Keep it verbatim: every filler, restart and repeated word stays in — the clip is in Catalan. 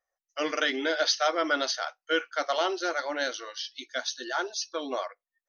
El regne estava amenaçat per catalans aragonesos i castellans pel nord.